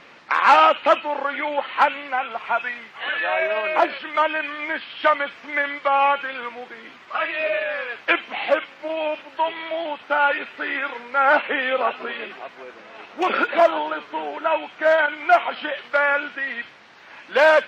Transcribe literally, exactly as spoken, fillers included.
عاتب ريوحنا الحبيب اجمل من الشمس من بعد المضيء. بحبه بضمه تا يصير ناهي رصيد وخلصوا لو كان نحش قبال ديب. لكن